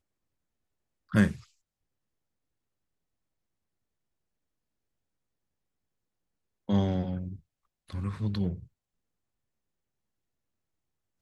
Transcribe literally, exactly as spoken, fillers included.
はい。ああ、なるほど。